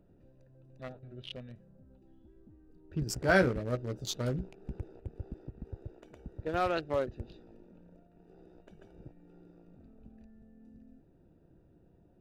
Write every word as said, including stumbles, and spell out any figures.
Ja, du bist Johnny. Pete ist geil, oder was? Wolltest du schreiben? Genau das wollte ich.